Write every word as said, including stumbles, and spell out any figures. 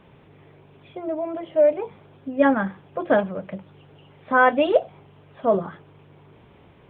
Şimdi bunu da şöyle yana, bu tarafa bakın. Sağa değil, sola.